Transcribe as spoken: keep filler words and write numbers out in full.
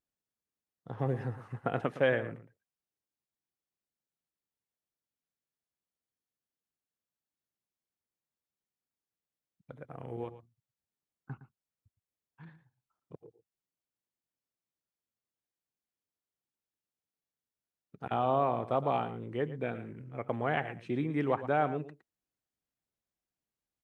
أنا فاهم. هو آه طبعًا جدًا، رقم واحد شيرين دي لوحدها ممكن